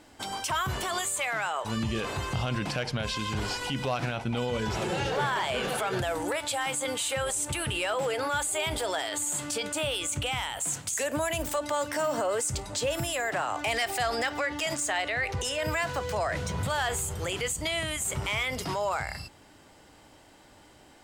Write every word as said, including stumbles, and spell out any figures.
Tom Pelissero. And then you get one hundred text messages. Keep blocking out the noise. Live from the Rich Eisen Show studio in Los Angeles. Today's guest, Good Morning Football co-host Jamie Erdahl, N F L Network insider Ian Rappaport, plus latest news and more.